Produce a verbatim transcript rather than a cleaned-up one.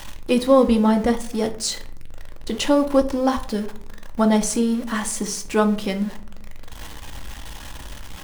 It will be my death yet, to choke with laughter when I see asses drunken.